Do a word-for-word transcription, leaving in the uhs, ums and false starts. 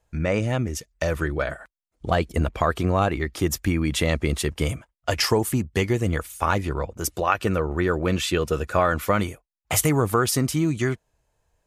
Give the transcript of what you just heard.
mayhem is everywhere. Like in the parking lot at your kid's Pee Wee championship game. A trophy bigger than your five-year-old is blocking the rear windshield of the car in front of you. As they reverse into you, you're